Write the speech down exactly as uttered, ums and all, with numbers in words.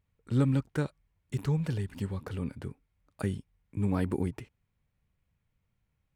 ꯂꯝꯂꯛꯇ ꯏꯇꯣꯝꯇ ꯂꯩꯕꯒꯤ ꯋꯥꯈꯜꯂꯣꯟ ꯑꯗꯨ ꯑꯩ ꯅꯨꯡꯉꯥꯏꯕ ꯑꯣꯏꯗꯦ꯫